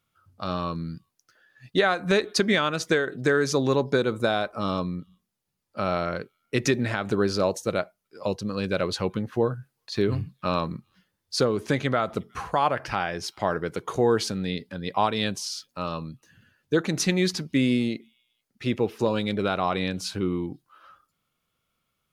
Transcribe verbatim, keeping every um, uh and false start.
Um, yeah, the, to be honest, there there is a little bit of that. Um, uh, it didn't have the results that I, ultimately that I was hoping for too. Mm-hmm. Um, so thinking about the productized part of it, the course and the and the audience, um, there continues to be people flowing into that audience who